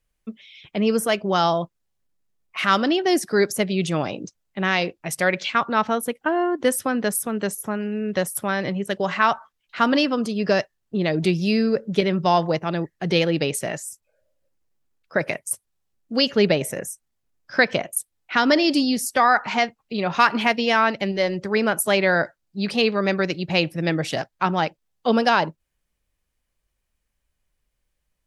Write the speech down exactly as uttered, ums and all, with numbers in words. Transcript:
And he was like, well, how many of those groups have you joined? And I, I started counting off. I was like, oh, this one, this one, this one, this one. And he's like, well, how, how many of them do you go, you know, do you get involved with on a, a daily basis? Crickets. Weekly basis. Crickets. How many do you start, have, you know, hot and heavy on, and then three months later, you can't even remember that you paid for the membership? I'm like, oh my God.